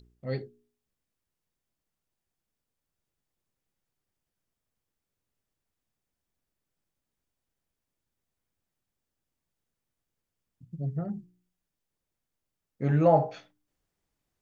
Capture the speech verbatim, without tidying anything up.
Oui. Mhm. Une lampe.